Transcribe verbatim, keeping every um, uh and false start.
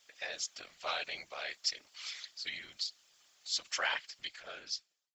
as dividing by two. So you'd subtract because